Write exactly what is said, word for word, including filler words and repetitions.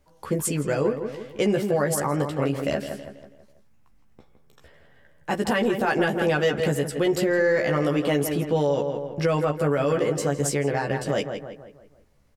Quincy wrote in the forest on the twenty-fifth. At the time, he thought nothing of it because it's winter, and on the weekends, people drove up the road into like the Sierra Nevada to like